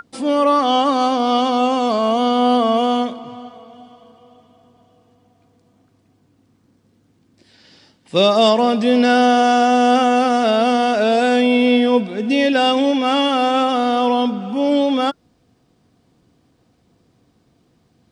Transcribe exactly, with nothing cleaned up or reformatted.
فأردنا أن يبدلهما